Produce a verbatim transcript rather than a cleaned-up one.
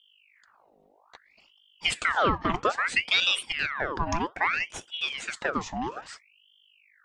Estación Martes Musical, Power Price y los Estados Unidos.